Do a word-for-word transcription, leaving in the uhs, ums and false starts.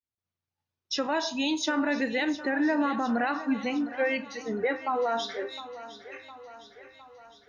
Чӑваш Ейн ҫамрӑкӗсем тӗрлӗ лапамрах хӑйсен проектӗсемпе паллаштрӗҫ.